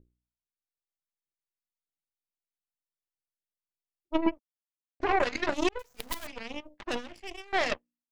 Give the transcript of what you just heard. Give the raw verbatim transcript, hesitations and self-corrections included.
嗯，那我这种因喜欢的原因，可能是因为